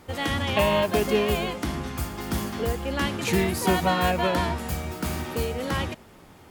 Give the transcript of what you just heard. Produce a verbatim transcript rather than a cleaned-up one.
than I ever did. Looking like a true survivor.